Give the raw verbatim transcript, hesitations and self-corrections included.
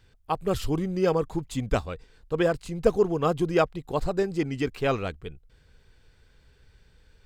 আপনার শরীর নিয়ে আমার খুব চিন্তা হয়, তবে আর চিন্তা করব না যদি আপনি কথা দেন যে নিজের খেয়াল রাখবেন।